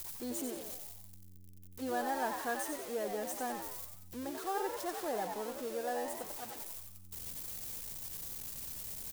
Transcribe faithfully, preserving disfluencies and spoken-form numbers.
Y sí, y van a la cárcel y allá están mejor que afuera, porque yo la vez